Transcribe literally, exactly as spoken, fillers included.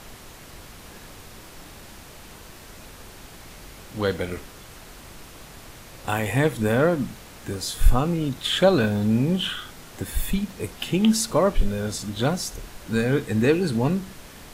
Way better. I have there this funny challenge. Defeat a king scorpion. There's just there, and there is one